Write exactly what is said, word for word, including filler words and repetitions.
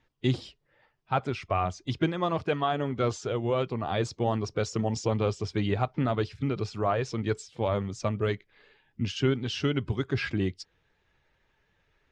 Ich hatte Spaß. Ich bin immer noch der Meinung, dass äh, World und Iceborne das beste Monster Hunter ist, das wir je hatten, aber ich finde, dass Rise und jetzt vor allem Sunbreak eine, schön, eine schöne Brücke schlägt.